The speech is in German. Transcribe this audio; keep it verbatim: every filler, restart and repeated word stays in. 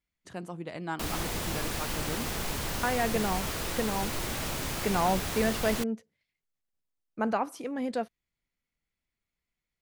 Trends auch wieder ändern und angepassen an deinen Charakter sind. Ah ja, genau, genau, genau. Dementsprechend, man darf sich immer hinterfragen